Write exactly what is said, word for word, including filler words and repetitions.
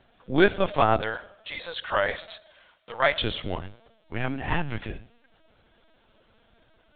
with the Father, Jesus Christ, the righteous one. We have an advocate.